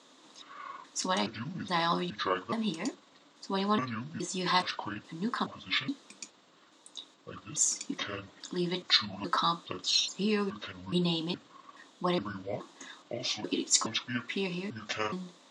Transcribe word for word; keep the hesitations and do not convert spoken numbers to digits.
So what I do is I already drag them here. So what you want to do is you have to create a new composition. Like this. You can leave it to the comp. That's here. You can rename it. Whatever you want. Also, it's going to appear here. You can